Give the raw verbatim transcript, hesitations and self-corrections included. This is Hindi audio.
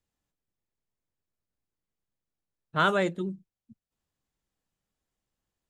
हाँ भाई, तुम